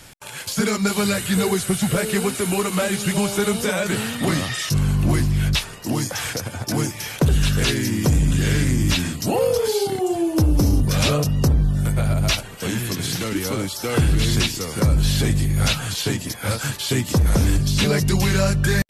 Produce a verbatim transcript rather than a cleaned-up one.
Sit up, never like you know it's special packet with them automatics. We gon' send them to heaven. Wait, wait, wait, wait. Hey, hey, woo! Huh? Oh, you feelin' sturdy, you feelin' sturdy, baby. Shake it, huh? Shake it, huh? Shake it, huh? Shake it, huh? She like the way that I dance.